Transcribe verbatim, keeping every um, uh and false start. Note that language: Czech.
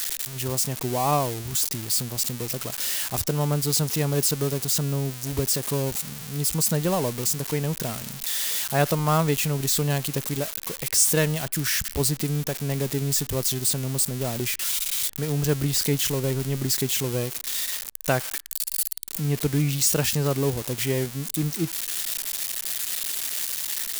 že vlastně jako wow, hustý, já jsem vlastně byl takhle. A v ten moment, co jsem v té Americe byl, tak to se mnou vůbec jako nic moc nedělalo, byl jsem takový neutrální. A já tam mám většinou, když jsou nějaký takovýhle jako extrémně, ať už pozitivní, tak negativní situace, že to se mnou moc nedělá. Když mi umře blízký člověk, hodně blízký člověk, tak mě to dojíždí strašně za dlouho, takže i, i,